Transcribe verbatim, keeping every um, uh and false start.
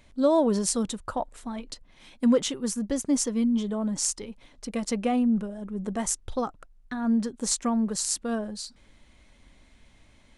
Law was a sort of cockfight, in which it was the business of injured honesty to get a game bird with the best pluck and the strongest spurs.